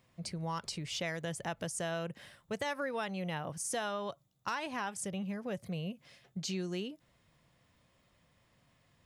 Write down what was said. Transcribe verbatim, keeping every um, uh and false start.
to want to share this episode with everyone you know. So I have sitting here with me, Julie.